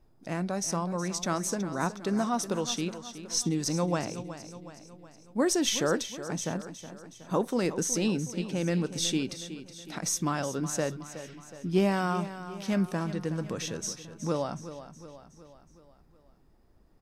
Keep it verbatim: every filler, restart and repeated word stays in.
And I saw Maurice Johnson wrapped in the hospital sheet, snoozing away. "Where's his shirt?" I said. "Hopefully at the scene. He came in with the sheet." I smiled and said, "Yeah, Kim found it in the bushes. Willa."